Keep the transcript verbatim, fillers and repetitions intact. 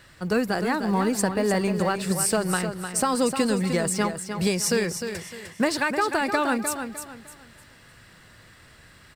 Deux dernière, mon livre s'appelle La ligne droite, je vous dis ça de même, sans aucune obligation, bien sûr. Mais je raconte encore un petit peu.